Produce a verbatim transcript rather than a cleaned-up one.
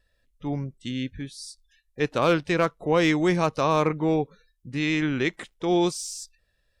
Tumtipus, et altera quae vehat argo, delectos